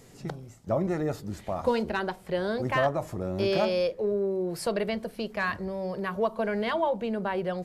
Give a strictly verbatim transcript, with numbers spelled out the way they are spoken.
Sim. Dá o endereço do espaço. Com entrada franca. Com entrada franca. É, o sobrevento fica no, na rua Coronel Albino Bairão,